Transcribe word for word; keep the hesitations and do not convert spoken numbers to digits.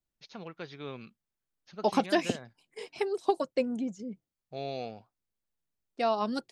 시켜 먹을까 지금 생각 어, 중이긴 갑자기 한데. 햄버거 땡기지. 어. 야, 아무튼